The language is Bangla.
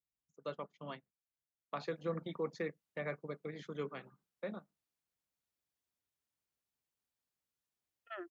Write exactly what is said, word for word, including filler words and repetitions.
ব্যস্ততা সবসময়। পাশের জন কি করছে দেখার খুব একটা বেশি সুযোগ হয় না। তাই না? হুম।